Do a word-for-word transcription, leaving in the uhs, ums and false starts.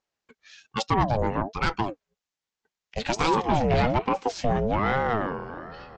Esto no tiene un trepo. Es que estás haciendo una profesión.